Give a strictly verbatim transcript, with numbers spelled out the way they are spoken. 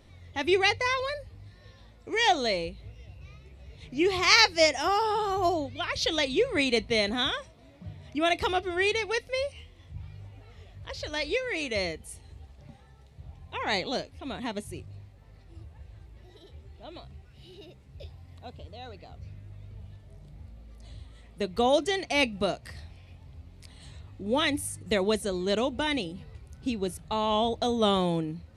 Have you read that one? Really? You have it? Oh, well, I should let you read it then, huh? You want to come up and read it with me? I should let you read it. All right, look, come on, have a seat. Come on. Okay, there we go. The Golden Egg Book. Once there was a little bunny. He was all alone.